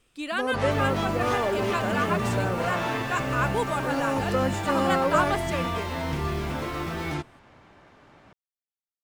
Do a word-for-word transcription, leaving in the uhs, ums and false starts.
किराना दुकान पर रहल एकटा ग्राहक श्रृंखला का आगू बढ़ लागल, हमरा तामस चढ़ि गेल।